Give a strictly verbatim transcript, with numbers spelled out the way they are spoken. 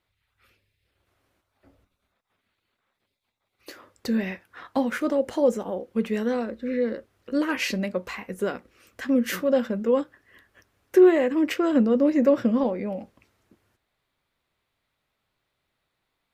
对，哦，说到泡澡，我觉得就是拉屎那个牌子，他们出的很多，对，他们出的很多东西都很好用。